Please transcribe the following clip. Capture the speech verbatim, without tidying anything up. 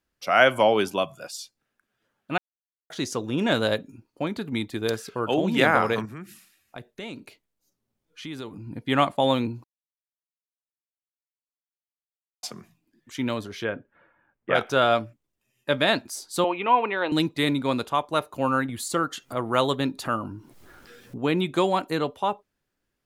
I've always loved this. And actually, Selena that pointed me to this or told oh, me yeah. about it. Mm-hmm. I think she's a, if you're not following, awesome. She knows her shit. Yeah. But uh, events. So, you know, when you're in LinkedIn, you go in the top left corner, you search a relevant term. When you go on, it'll pop